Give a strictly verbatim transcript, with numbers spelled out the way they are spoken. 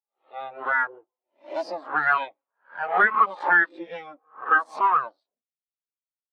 And, um, this is real. And we're going to talk to you outside.